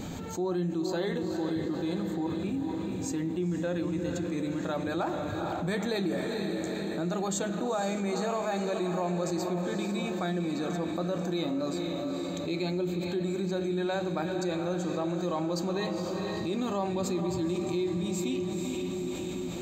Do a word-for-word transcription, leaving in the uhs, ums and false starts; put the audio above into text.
Four into side four into ten forty centimetre एवढी त्याची perimeter आपल्याला भेटलेली आहे. नंतर क्वेश्चन टू आहे measure of angle in rhombus is fifty degree find measures of other three angles. एक angle fifty डिग्रीचा दिलेला आहे तर बाकीचे अँगल शोधा. मग ते रॉम्बसमध्ये इन rhombus A B C D A B C